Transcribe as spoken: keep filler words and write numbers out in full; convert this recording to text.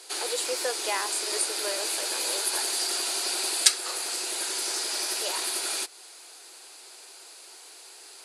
I just refilled gas, and this is what it looks like on the inside. Yeah.